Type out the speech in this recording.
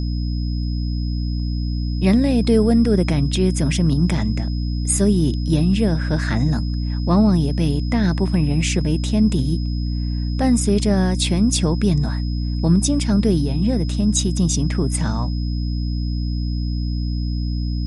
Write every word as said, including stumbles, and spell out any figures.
人类对温度的感知总是敏感的，所以炎热和寒冷往往也被大部分人视为天敌。伴随着全球变暖，我们经常对炎热的天气进行吐槽。